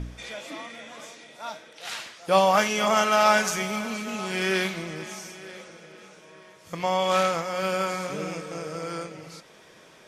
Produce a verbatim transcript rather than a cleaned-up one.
يا أيها العزيز ما